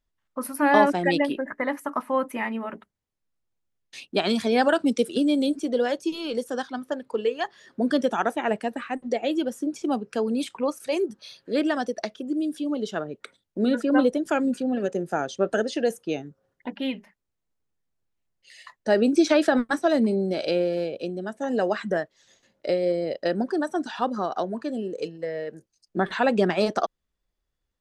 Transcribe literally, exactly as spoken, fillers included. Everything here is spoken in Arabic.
خصوصا اه، انا بتكلم في فهماكي. اختلاف ثقافات يعني برضو. يعني خلينا برك متفقين ان انت دلوقتي لسه داخله مثلا الكليه، ممكن تتعرفي على كذا حد عادي، بس انت ما بتكونيش كلوز فريند غير لما تتاكدي مين فيهم اللي شبهك، ومين فيهم اللي بالظبط. تنفع ومين فيهم اللي ما تنفعش، ما بتاخديش ريسك يعني. اكيد. طيب انت شايفه مثلا ان آه ان مثلا لو واحده آه آه، ممكن مثلا صحابها او ممكن ال- ال- المرحله الجامعيه